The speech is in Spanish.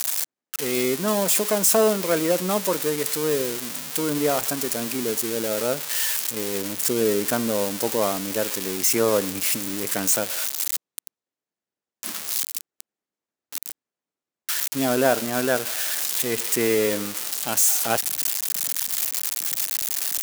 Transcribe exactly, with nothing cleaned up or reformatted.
Eh, no, yo cansado en realidad no, porque hoy estuve, tuve un día bastante tranquilo, te digo la verdad. Eh, me estuve dedicando un poco a mirar televisión y, y descansar. Ni hablar, ni hablar. Este, as, as,